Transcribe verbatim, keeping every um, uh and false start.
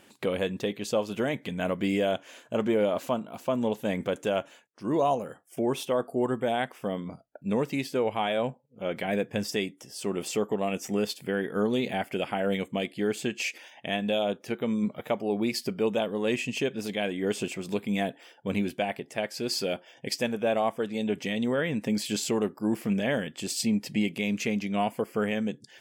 go ahead and take yourselves a drink, and that'll be uh, that'll be a fun a fun little thing. But uh, Drew Aller, four-star quarterback from Northeast Ohio, a guy that Penn State sort of circled on its list very early after the hiring of Mike Yurcich, and uh, took him a couple of weeks to build that relationship. This is a guy that Yurcich was looking at when he was back at Texas, uh, extended that offer at the end of January, and things just sort of grew from there. It just seemed to be a game-changing offer for him. It